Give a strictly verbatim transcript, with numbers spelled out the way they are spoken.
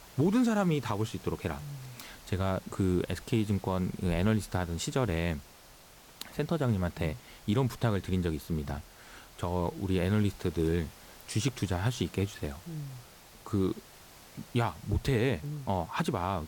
모든 사람이 다 볼 수 있도록 해라. 제가 그 에스케이증권 그 애널리스트 하던 시절에 센터장님한테 이런 부탁을 드린 적이 있습니다. 저 우리 애널리스트들 주식 투자할 수 있게 해주세요. 음. 그 야 못해. 음. 어 하지 마.